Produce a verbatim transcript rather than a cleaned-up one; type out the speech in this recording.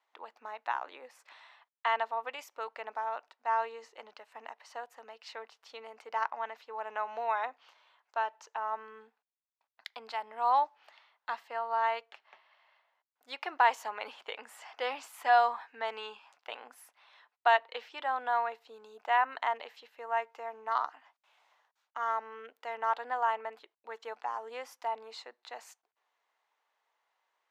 with my values. And I've already spoken about values in a different episode, so make sure to tune into that one if you want to know more. But um, in general, I feel like you can buy so many things. There's so many things. But if you don't know if you need them, and if you feel like they're not, um, they're not in alignment with your values, then you should just